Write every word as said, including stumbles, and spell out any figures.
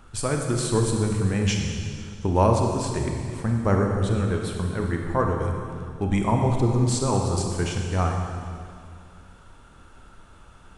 Besides this source of information, the laws of the state, framed by representatives from every part of it, will be almost of themselves a sufficient guide.